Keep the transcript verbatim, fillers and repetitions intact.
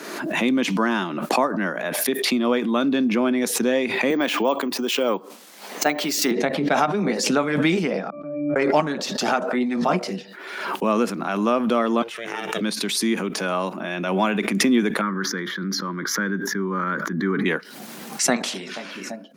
Hamish Brown, a partner at fifteen oh eight London, joining us today. Hamish, welcome to the show. Thank you, Steve. Thank you for having me. It's lovely to be here. I'm very honored to have been invited. Well, listen, I loved our lunch we had at the Mister C Hotel, and I wanted to continue the conversation, so I'm excited to uh, to do it here. Thank you. Thank you. Thank you.